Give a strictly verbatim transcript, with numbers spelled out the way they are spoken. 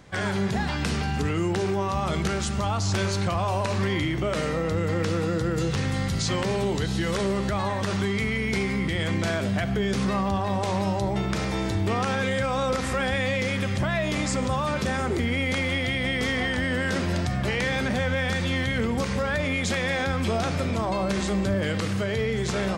Through a wondrous process called rebirth. So if you're gonna be in that happy throng, but you're afraid to praise the Lord down here, in heaven you will praise Him, but the noise will never faze Him.